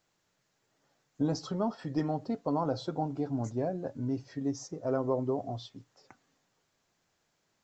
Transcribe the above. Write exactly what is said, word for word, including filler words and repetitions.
L'instrument fut démonté pendant la Seconde Guerre mondiale mais fut laissé à l'abandon ensuite.